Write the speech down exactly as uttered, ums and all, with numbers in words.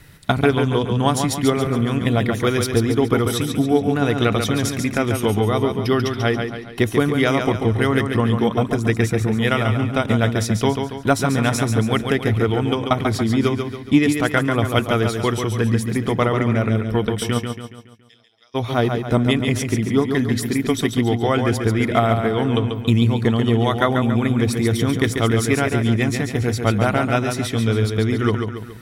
Arredondo no asistió a la reunión en la que fue despedido, pero sí hubo una declaración escrita de su abogado George Hyde que fue enviada por correo electrónico antes de que se reuniera la junta, en la que citó las amenazas de muerte que Arredondo ha recibido y destacando la falta de esfuerzos del distrito para brindarle protección. Hyde también escribió que el distrito se equivocó al despedir a Arredondo y dijo que no llevó a cabo ninguna investigación que estableciera evidencia que respaldara la decisión de despedirlo.